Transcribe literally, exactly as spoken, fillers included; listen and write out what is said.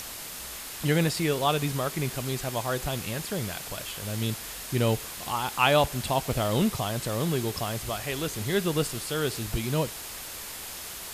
you're going to see a lot of these marketing companies have a hard time answering that question. I mean, you know, I, I often talk with our own clients, our own legal clients about, hey, listen, here's a list of services, but you know what?